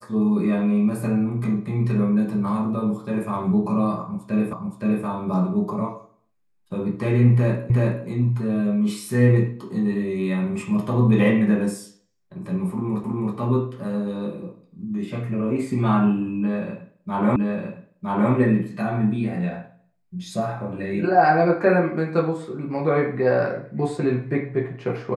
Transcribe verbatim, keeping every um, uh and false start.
أصله يعني مثلا ممكن قيمة العملات النهاردة مختلفة عن بكرة، مختلفة مختلفة عن بعد بكرة. فبالتالي انت انت انت مش ثابت، اه، يعني مش مرتبط بالعلم ده بس. انت المفروض المفروض مرتبط اه، بشكل رئيسي مع ال مع العملة مع العملة اللي بتتعامل بيها يعني. مش صح ولا ايه؟ لا، انا بتكلم، انت بص الموضوع يبقى، بص للبيج بيكتشر شويه.